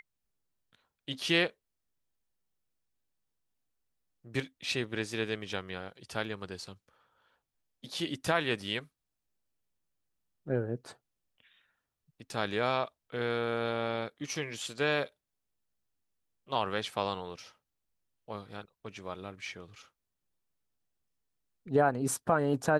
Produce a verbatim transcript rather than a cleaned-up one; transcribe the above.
İki bir şey Brezilya demeyeceğim ya. İtalya mı desem? İki İtalya diyeyim. Evet. İtalya. Ee, üçüncüsü de Norveç falan olur. O, yani o civarlar bir şey olur. Yani İspanya, İtalya